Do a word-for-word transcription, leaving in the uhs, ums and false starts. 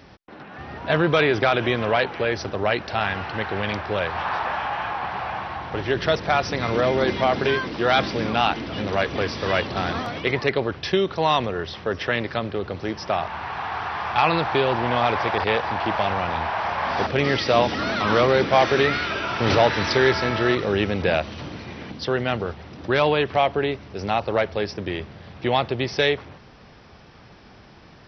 Everybody has got to be in the right place at the right time to make a winning play. But if you're trespassing on railway property, you're absolutely not in the right place at the right time. It can take over two kilometers for a train to come to a complete stop. Out on the field, we know how to take a hit and keep on running. But putting yourself on railway property can result in serious injury or even death. So remember, railway property is not the right place to be. If you want to be safe,